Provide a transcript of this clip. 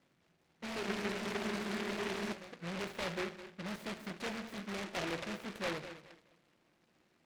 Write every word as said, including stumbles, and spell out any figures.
Vous le savez, ressenti positivement par nos concitoyens.